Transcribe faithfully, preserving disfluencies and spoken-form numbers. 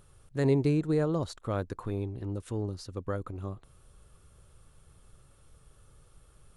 "Then indeed we are lost," cried the queen, in the fullness of a broken heart.